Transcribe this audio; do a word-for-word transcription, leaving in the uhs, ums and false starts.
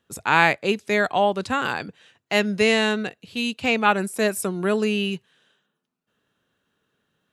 I ate there all the time. And then he came out and said some really